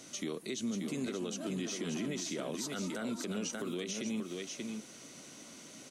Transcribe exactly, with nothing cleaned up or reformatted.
és mantindre les condicions inicials en tant que no es produeixin